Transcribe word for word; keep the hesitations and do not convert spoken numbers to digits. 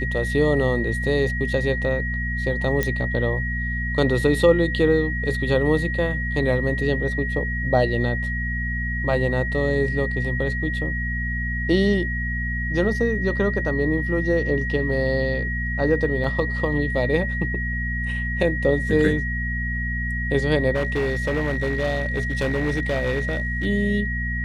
situación o donde esté, escucha cierta, cierta música, pero cuando estoy solo y quiero escuchar música, generalmente siempre escucho vallenato. Vallenato es lo que siempre escucho. Y yo no sé, yo creo que también influye el que me haya terminado con mi pareja. Ok. Entonces, eso genera que solo mantenga escuchando música de esa y